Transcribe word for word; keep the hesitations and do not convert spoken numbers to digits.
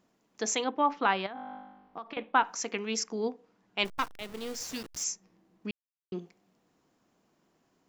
the Singapore Flyer, Orchid Park Secondary School, and Park Avenue Suites.